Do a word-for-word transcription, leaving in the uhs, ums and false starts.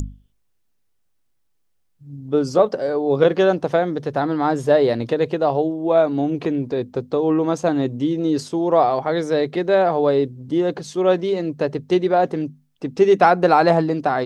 بالظبط. وغير كده انت فاهم بتتعامل معاه ازاي، يعني كده كده هو ممكن ت- ت- تقول له مثلا اديني صورة او حاجة زي كده، هو يديلك الصورة دي، انت تبتدي بقى تم... تبتدي تعدل عليها اللي انت عايزه.